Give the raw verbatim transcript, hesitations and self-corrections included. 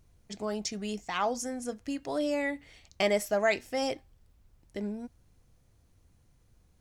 there's going to be thousands of people here and it's the right fit, then